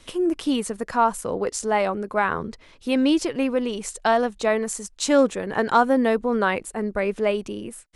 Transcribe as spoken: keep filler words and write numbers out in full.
Taking the keys of the castle which lay on the ground, he immediately released Earl of Jonas's children and other noble knights and brave ladies.